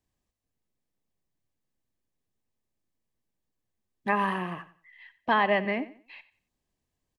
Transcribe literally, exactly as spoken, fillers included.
Ah, para, né?